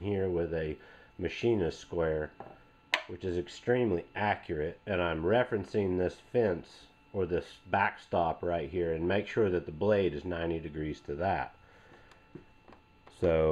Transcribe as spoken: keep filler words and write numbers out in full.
here with a machinist square, which is extremely accurate, and I'm referencing this fence or this backstop right here, and make sure that the blade is ninety degrees to that. So